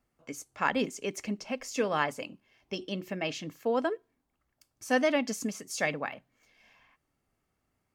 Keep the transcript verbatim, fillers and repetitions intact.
this part is. It's contextualizing the information for them so they don't dismiss it straight away.